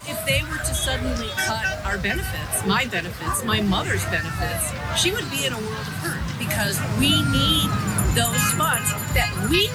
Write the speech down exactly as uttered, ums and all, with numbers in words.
If they were to suddenly cut our benefits, my benefits, my mother's benefits, she would be in a world of hurt because we need those funds that we